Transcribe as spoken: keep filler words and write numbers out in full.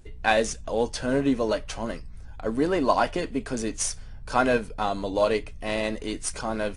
as alternative electronic. I really like it because it's kind of uh, melodic, and it's kind of